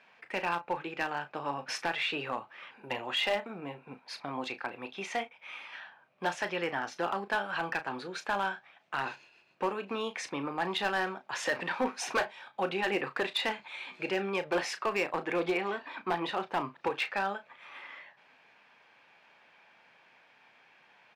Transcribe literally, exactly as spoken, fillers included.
která pohlídala toho staršího Miloše, my jsme mu říkali Mikísek, nasadili nás do auta, Hanka tam zůstala a porodník s mým manželem a se mnou jsme odjeli do Krče, kde mě bleskově odrodil, manžel tam počkal.